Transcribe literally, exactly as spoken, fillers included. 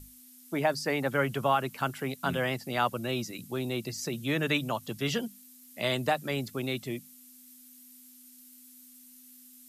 We have seen a very divided country under mm. Anthony Albanese. We need to see unity, not division. And that means we need to